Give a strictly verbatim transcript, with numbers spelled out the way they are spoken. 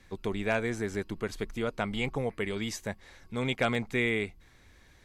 autoridades desde tu perspectiva también como periodista, no únicamente